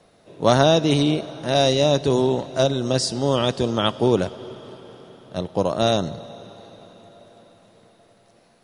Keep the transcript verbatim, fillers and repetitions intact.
وهذه آياته المسموعة المعقولة القرآن.